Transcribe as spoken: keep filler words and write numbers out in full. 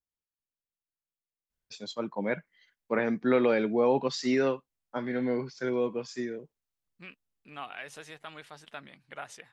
Eso al comer. Por ejemplo, lo del huevo cocido, a mí no me gusta el huevo cocido. Mm, No, esa sí está muy fácil también. Gracias.